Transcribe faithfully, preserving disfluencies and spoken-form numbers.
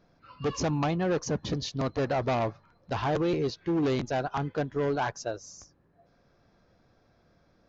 With some minor exceptions noted above, the highway is two lanes and uncontrolled access.